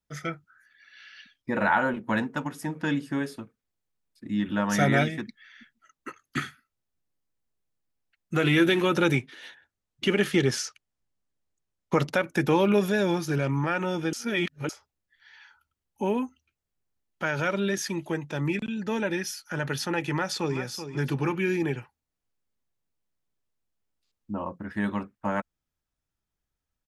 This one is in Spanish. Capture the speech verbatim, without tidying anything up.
Ajá. Qué raro, el cuarenta por ciento eligió eso. Y la O sea, mayoría eligió... nadie. Dale, yo tengo otra a ti. ¿Qué prefieres? ¿Cortarte todos los dedos de las manos del seis o pagarle cincuenta mil dólares a la persona que más odias de tu propio dinero? No, prefiero cort- pagar.